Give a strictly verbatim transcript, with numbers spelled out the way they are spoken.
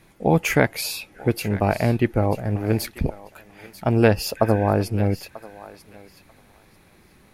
All tracks written by Andy Bell and Vince Clarke, unless otherwise noted.